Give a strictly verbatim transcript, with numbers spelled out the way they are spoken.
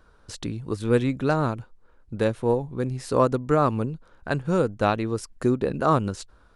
was very glad. Therefore, when he saw the Brahman and heard that he was good and honest,